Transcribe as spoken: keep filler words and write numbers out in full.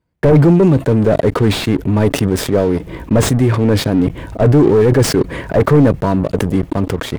ꯀꯩꯒꯨꯝꯕ ꯃꯇꯝꯗ ꯑꯩꯈꯣꯏꯁꯤ ꯃꯥꯏꯊꯤꯕꯁꯨ ꯌꯥꯎꯏ ꯃꯁꯤꯗꯤ ꯍꯧꯅꯁꯥꯅꯤ ꯑꯗꯨ ꯑꯣꯏꯔꯒꯁꯨ ꯑꯩꯈꯣꯏꯅ ꯄꯥꯝꯕ ꯑꯗꯨꯗꯤ ꯄꯥꯡꯊꯣꯛꯁꯤ